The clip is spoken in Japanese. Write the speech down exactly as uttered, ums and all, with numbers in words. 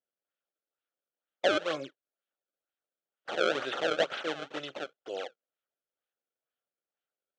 多分、当時小学生向けにちょっと